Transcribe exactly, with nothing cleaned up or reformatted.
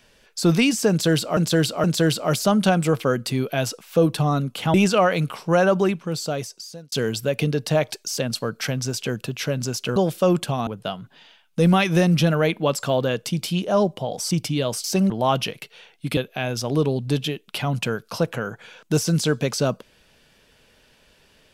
So these sensors are, sensors, are, sensors are sometimes referred to as photon counters. These are incredibly precise sensors that can detect, stands for transistor to transistor, photon with them. They might then generate what's called a T T L pulse, T T L single logic. You get it as a little digit counter clicker. The sensor picks up